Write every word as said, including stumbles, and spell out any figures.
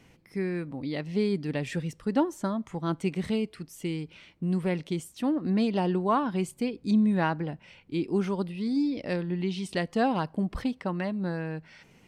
que bon, il y avait de la jurisprudence hein, pour intégrer toutes ces nouvelles questions, mais la loi restait immuable. Et aujourd'hui, euh, le législateur a compris quand même euh,